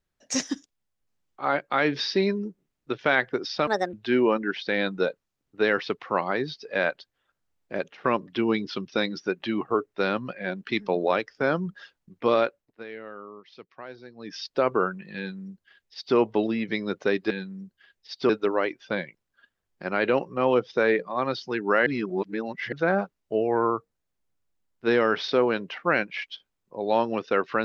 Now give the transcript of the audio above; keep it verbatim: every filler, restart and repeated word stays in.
I, I've seen the fact that some of them do understand that they are surprised at at Trump doing some things that do hurt them and people mm-hmm. like them, but they are surprisingly stubborn in still believing that they did still did the right thing. And I don't know if they honestly ready that or they are so entrenched along with their friends